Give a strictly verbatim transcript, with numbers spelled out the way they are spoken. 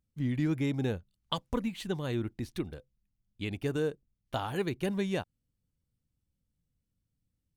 Video ഗെയിമിന് അപ്രതീക്ഷിതമായ ഒരു twist ഉണ്ട്, എനിക്ക് അത് താഴെ വെക്കാൻ വയ്യ.